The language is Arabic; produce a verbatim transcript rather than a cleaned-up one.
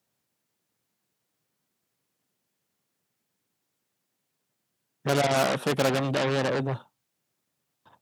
لا لا، فكرة جامدة أوي يا رائدة.